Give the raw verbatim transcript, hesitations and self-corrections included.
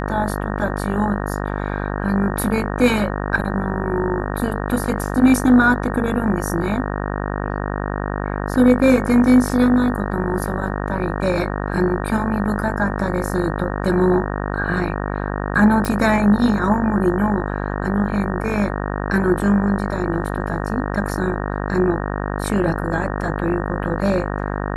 た人たちをあの連れてあのずっと説明して回ってくれるんですね。それで全然知らないことも教わったりで、あの興味深かったです。とっても、はい。あの時代に青森のあの辺であの縄文時代の人たちたくさんあの集落があったということで、